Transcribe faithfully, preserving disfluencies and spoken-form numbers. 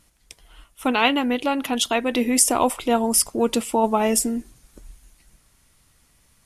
Von allen Ermittlern kann Schreiber die höchste Aufklärungsquote vorweisen.